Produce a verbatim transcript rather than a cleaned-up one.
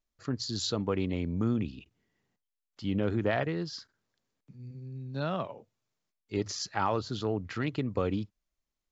references somebody named Mooney. Do you know who that is? No. It's Alice's old drinking buddy,